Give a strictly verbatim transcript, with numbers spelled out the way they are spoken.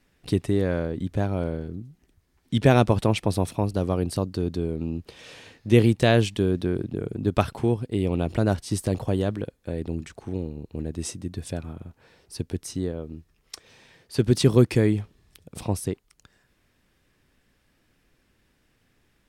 qui était euh, hyper, euh, hyper important, je pense, en France, d'avoir une sorte de, de, d'héritage de, de, de, de parcours. Et on a plein d'artistes incroyables. Et donc, du coup, on, on a décidé de faire euh, ce, petit, euh, ce petit recueil français.